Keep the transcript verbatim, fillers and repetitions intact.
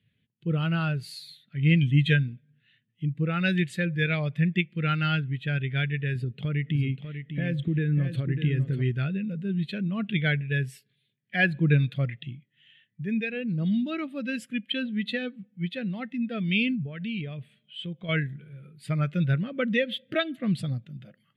Puranas, again legion. In Puranas itself, there are authentic Puranas which are regarded as authority, as, authority, as good an as authority as, as the Vedas, and others which are not regarded as as good an authority. Then there are a number of other scriptures which have which are not in the main body of so-called uh, Sanatana Dharma, but they have sprung from Sanatana Dharma.